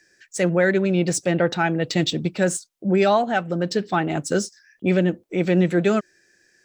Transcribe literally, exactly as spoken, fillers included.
say, where do we need to spend our time and attention? Because we all have limited finances, even if, even if you're doing